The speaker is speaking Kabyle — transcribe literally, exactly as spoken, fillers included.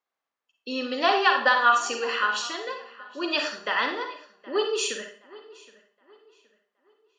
Yemla-aɣ-d aɣersiw iḥeṛcen, win ixeddɛen, win icebḥen.